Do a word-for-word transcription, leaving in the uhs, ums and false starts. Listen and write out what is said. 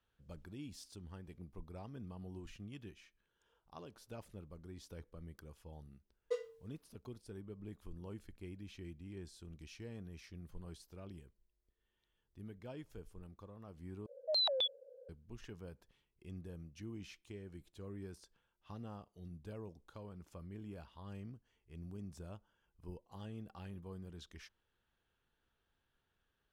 begrüßt zum heutigen Programm in Mameluschen Jiddisch. Alex Daffner begrüßt euch beim Mikrofon. Und jetzt ein kurzer Überblick von läufigen jiddischen Ideen und Geschehnissen von Australien. Die Megeife von dem Coronavirus wird in dem Jewish Care Victorious Hannah und Daryl Cohen Familie Heim in Windsor, wo ein Einwohner ist gestorben.